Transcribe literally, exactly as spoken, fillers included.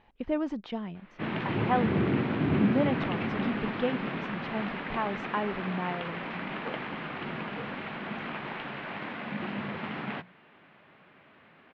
If there was a giant, a hell minotaur to keep the gate of this enchanted palace, I would annihilate him.